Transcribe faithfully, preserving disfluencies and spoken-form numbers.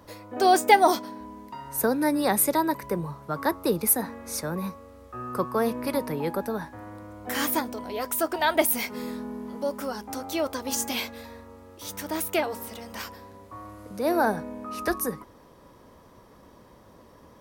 どうしても。そんなに焦らなくても分かっているさ、少年。ここへ来るということは母さんとの約束なんです。僕は時を旅して人助けをするんだ。では一つ